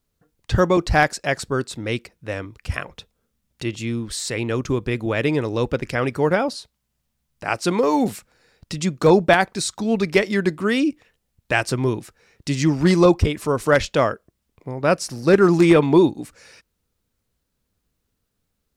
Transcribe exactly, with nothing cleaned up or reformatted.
TurboTax experts make them count. Did you say no to a big wedding and elope at the county courthouse? That's a move. Did you go back to school to get your degree? That's a move. Did you relocate for a fresh start? Well, that's literally a move.